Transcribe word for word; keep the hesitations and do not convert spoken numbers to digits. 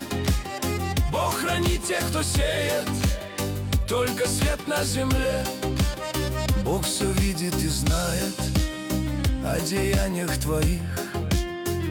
Бог хранит тех, кто сеет только свет на земле. Бог все видит и знает о деяниях твоих.